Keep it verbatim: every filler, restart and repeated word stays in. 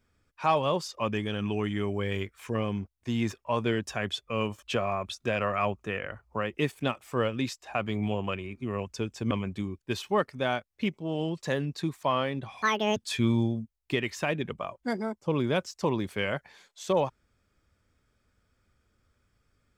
how else are they going to lure you away from these other types of jobs that are out there, right? If not for at least having more money, you know, to, to come and do this work that people tend to find harder to get excited about. Mm-hmm. Totally. That's totally fair. So